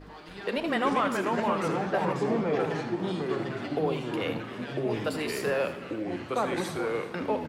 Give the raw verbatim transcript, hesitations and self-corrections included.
Ja nimenomaan se oikein. Uutta siis... Uutta siis...